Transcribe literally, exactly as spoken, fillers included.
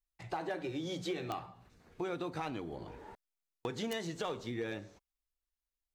大家给个意见嘛，不要都看着我嘛。我今天是召集人，